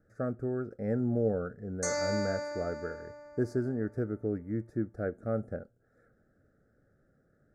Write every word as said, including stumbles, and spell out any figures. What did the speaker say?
contours, and more in their unmatched library. This isn't your typical YouTube type content.